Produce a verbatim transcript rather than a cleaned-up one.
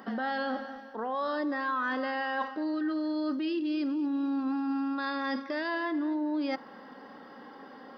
بل ران على قلوبهم ما كانوا يعملون